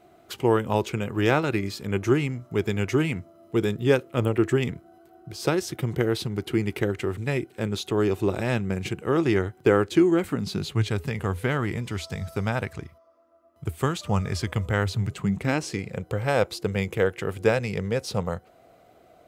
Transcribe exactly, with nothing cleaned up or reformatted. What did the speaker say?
exploring alternate realities in a dream within a dream, within yet another dream. Besides the comparison between the character of Nate and the story of La-Anne mentioned earlier, there are two references which I think are very interesting thematically. The first one is a comparison between Cassie and perhaps the main character of Danny in Midsommar.